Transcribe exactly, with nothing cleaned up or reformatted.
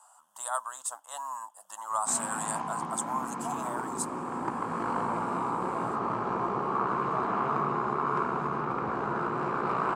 the Arboretum in the New Ross area as, as one of the key areas.